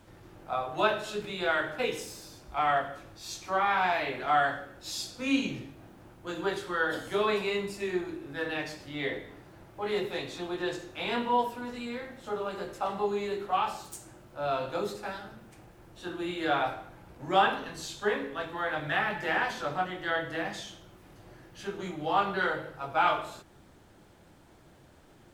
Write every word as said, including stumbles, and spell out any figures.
Uh, what should be our pace, our stride, our speed with which we're going into the next year? What do you think? Should we just amble through the year, sort of like a tumbleweed across uh, ghost town? Should we uh, run and sprint like we're in a mad dash, a hundred-yard dash? Should we wander about